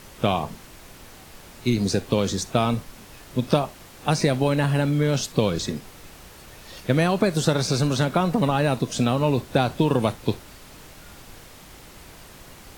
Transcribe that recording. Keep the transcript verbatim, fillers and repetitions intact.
ihmiset toisistaan, mutta asia voi nähdä myös toisin. Ja meidän opetusarjassa semmoisena kantavana ajatuksena on ollut tämä turvattu